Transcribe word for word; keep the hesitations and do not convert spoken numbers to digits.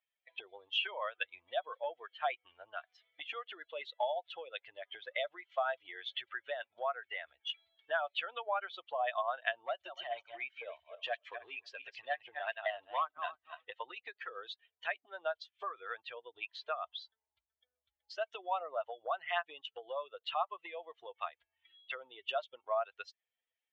It will ensure that you never over-tighten the nut. Be sure to replace all toilet connectors every five years to prevent water damage. Now turn the water supply on and let the tank refill. Check for leaks at the connector nut and lock nut. If a leak occurs, tighten the nuts further until the leak stops. Set the water level one half inch below the top of the overflow pipe. Turn the adjustment rod at the